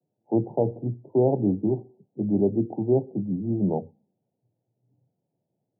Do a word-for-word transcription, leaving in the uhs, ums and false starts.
retrace l'histoire des ours et de la découverte du jugement.